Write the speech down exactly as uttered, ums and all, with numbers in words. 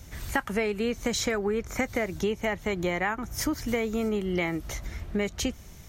Taqbaylit, tacawit, tatergit ar taggara d tutlayin i llant, mačči